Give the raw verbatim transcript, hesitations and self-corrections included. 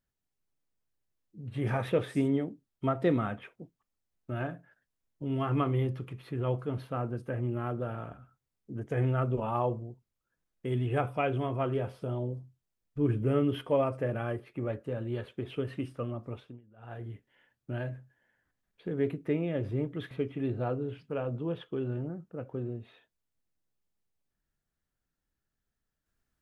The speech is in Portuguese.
de raciocínio matemático, né? Um armamento que precisa alcançar determinada, determinado alvo, ele já faz uma avaliação dos danos colaterais que vai ter ali, as pessoas que estão na proximidade, né? Você vê que tem exemplos que são utilizados para duas coisas, né? Para coisas...